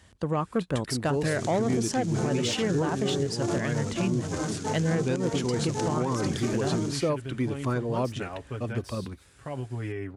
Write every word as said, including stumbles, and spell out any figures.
The Rockerbilts got there all of a sudden by the sheer lavishness of their entertainment and their ability to give thoughts and keep it up. Himself to be the final object of the public. Probably a